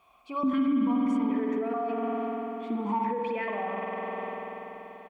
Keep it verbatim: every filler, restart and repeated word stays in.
She will have her books and her drawing. She will have her piano.